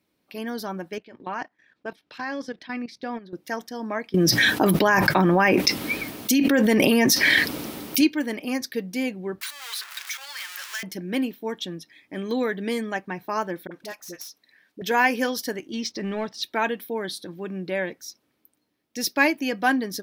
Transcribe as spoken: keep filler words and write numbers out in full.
Volcanoes on the vacant lot left piles of tiny stones with telltale markings of black on white. Deeper than ants, deeper than ants could dig were pools of petroleum that led to many fortunes and lured men like my father from Texas. The dry hills to the east and north sprouted forests of wooden derricks. Despite the abundance of